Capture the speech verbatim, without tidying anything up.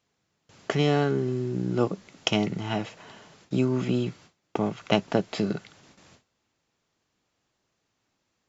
clear look can have U V protected too